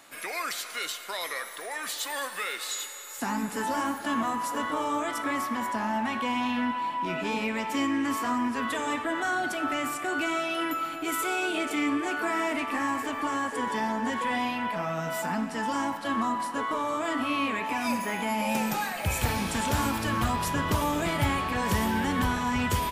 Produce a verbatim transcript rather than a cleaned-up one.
Endorse this product or service. Santa's laughter mocks the poor, it's Christmas time again. You hear it in the songs of joy promoting fiscal gain. You see it in the credit cards that plaster down the drain. Cause Santa's laughter mocks the poor and here it comes again. Santa's laughter mocks the poor, it echoes in the night.